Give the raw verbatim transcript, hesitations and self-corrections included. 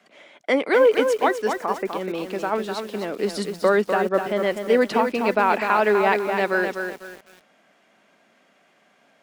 And it really, it sparked this topic in me, because I was just, you know, it was just birthed out of repentance. They were talking about how to react whenever